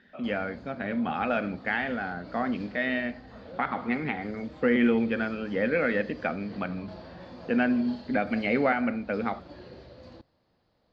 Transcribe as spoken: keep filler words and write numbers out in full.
Giờ có thể mở lên một cái là có những cái khóa học ngắn hạn free luôn, cho nên dễ, rất là dễ tiếp cận mình, cho nên đợt mình nhảy qua mình tự học.